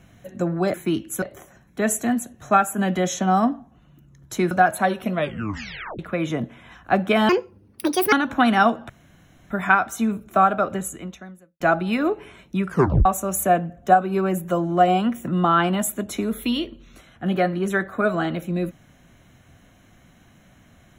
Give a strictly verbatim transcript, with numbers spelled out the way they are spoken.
the width feet. So distance plus an additional two. That's how you can write your equation. Again, I just want to point out, perhaps you thought about this in terms of W. You could also said W is the length minus the two feet. And again, these are equivalent. If you move